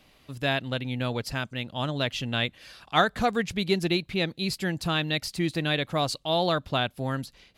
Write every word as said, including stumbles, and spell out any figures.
of that and letting you know what's happening on election night. Our coverage begins at eight p.m. Eastern Time next Tuesday night across all our platforms.